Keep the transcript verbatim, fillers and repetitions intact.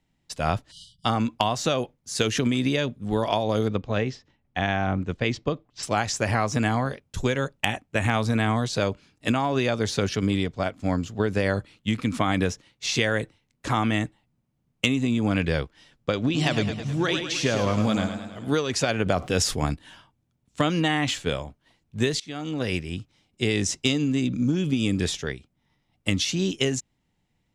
stuff. Um, also, social media, we're all over the place. Um, the Facebook slash the Housing Hour, Twitter at the Housing Hour. So, and all the other social media platforms, we're there. You can find us, share it, comment, anything you want to do. But we have a great show. I'm gonna, I'm really excited about this one. From Nashville, this young lady is in the movie industry, and she is